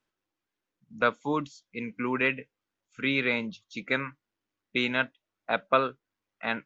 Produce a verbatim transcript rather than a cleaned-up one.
The foods included free-range chicken, peanut, apple, and